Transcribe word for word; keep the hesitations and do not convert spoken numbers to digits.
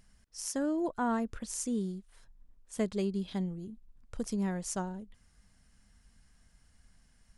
"So I perceive," said Lady Henry, putting her aside.